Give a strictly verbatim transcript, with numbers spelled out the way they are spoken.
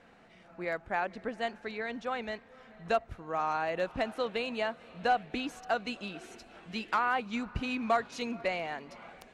We are proud to present for your enjoyment the pride of Pennsylvania, the beast of the East, the I U P Marching Band.